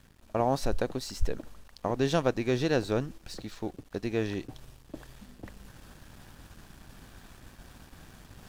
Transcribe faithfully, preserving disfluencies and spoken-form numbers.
Alors on s'attaque au système. Alors déjà on va dégager la zone, parce qu'il faut la dégager.